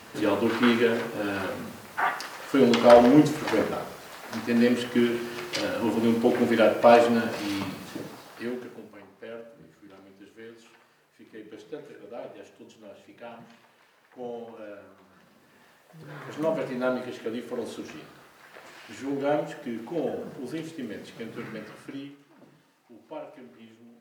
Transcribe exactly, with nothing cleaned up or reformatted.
e a Ortiga foi um local muito frequentado. Entendemos que houve ali um pouco um virar de página e eu, que acompanho de perto, e fui lá muitas vezes, fiquei bastante agradado, e acho que todos nós ficámos, com as novas dinâmicas que ali foram surgindo. Julgamos que, com os investimentos que anteriormente referi, o parque campismo